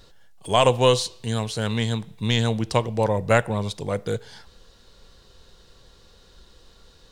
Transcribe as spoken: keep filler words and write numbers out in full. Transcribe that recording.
a lot of us, you know what I'm saying, me and him, me and him, we talk about our backgrounds and stuff like that.